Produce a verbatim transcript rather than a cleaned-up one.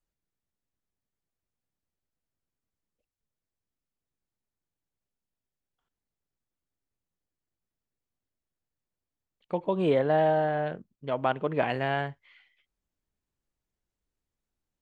có có nghĩa là nhóm bạn con gái là